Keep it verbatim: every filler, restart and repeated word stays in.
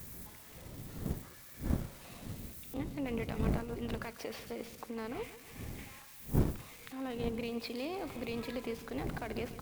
రెండు టమాటాలు ఇందులో కట్ చేసి వేసుకున్నాను. అలాగే గ్రీన్ చిల్లీ ఒక గ్రీన్ చిల్లీ తీసుకుని అది కడిగేసుకున్నాను.